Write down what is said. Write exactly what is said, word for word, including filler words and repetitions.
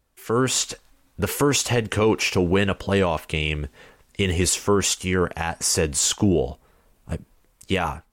first the first head coach to win a playoff game in his first year at said school. I, yeah,